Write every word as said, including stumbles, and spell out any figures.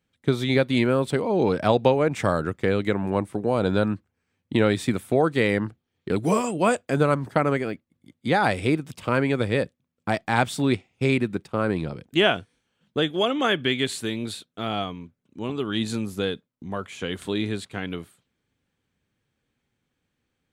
Because you got the email, it's like, oh, elbow and charge. Okay, you'll get them one for one. And then, you know, you see the four game. You're like, whoa, what? And then I'm kind of like, like, yeah, I hated the timing of the hit. I absolutely hated the timing of it. Yeah. Like, one of my biggest things, um, one of the reasons that Mark Scheifele has kind of